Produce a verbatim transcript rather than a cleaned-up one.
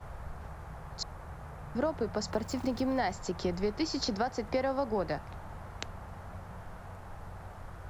Европы по спортивной гимнастике две тысячи двадцать первого года.